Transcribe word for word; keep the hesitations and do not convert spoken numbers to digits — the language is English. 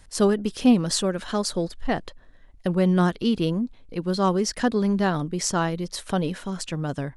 so it became a sort of household pet, and when not eating, it was always cuddling down beside its funny foster mother.